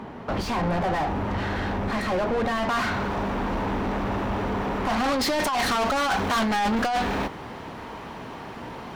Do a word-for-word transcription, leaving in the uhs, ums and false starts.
พี่แชมป์นะแต่แบบใครๆก็พูดได้ป่ะแต่ถ้ามึงเชื่อใจเขาก็ตามนั้นก็